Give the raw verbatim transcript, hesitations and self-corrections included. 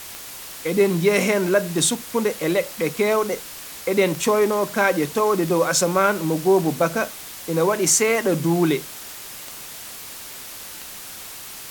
eɗen jehen ladde sukkunde e leɓɓe kewɗe eɗen coyno kaaƴe towde dow asaman mo goobu baka ina waɗi seeɗa duule